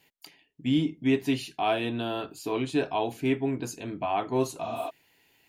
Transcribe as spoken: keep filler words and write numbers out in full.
Wie wird sich eine solche Aufhebung des Embargos auf